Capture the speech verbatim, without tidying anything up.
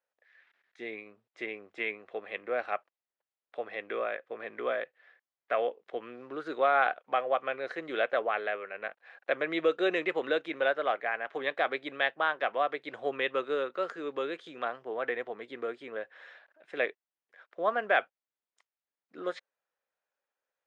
จริง จริง จริง ผมเห็นด้วยครับ ผมเห็นด้วย ผมเห็นด้วย แต่ ว ผมรู้สึกว่า บางวัน มันก็ขึ้นอยู่แล้วแต่วัน อะไรแบบนั้นน่ะ แต่มันมีเบอร์เกอร์หนึ่งที่ผมเลิกกินมาแล้วตลอดกาลนะ ผมยังกลับไปกินแม็กบ้าง กลับว่าไปกิน Homemade Burger ก็คือ Burger King มั้ง ผมว่าเดี๋ยวนี้ผมไม่กิน Burger King เลย I feel like ผมว่ามันแบบ รส